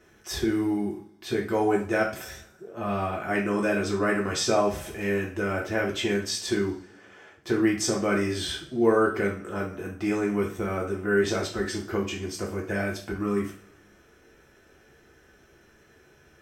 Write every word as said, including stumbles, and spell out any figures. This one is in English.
to to go in depth. Uh, I know that as a writer myself, and uh, to have a chance to to read somebody's work and, and, and dealing with uh, the various aspects of coaching and stuff like that, it's been really